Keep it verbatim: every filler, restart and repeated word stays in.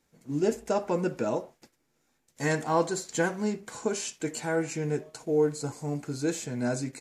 lift up on the belt, and I'll just gently push the carriage unit towards the home position. As you can